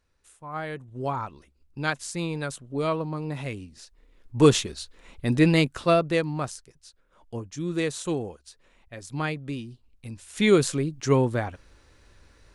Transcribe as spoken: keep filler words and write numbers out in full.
fired wildly, not seeing us well among the haze, bushes, and then they clubbed their muskets or drew their swords, as might be, and furiously drove at him.